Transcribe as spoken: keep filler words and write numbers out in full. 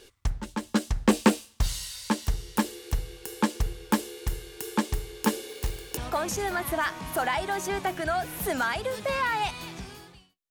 今週末はソライロ住宅のスマイルフェアへ。